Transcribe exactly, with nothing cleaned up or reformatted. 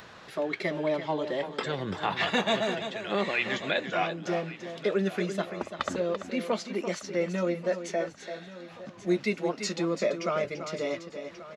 before we came away on holiday. Done that. Oh, you just meant that. And um, it was in the freezer. So defrosted it yesterday, knowing that um, we did want to do a bit of driving today.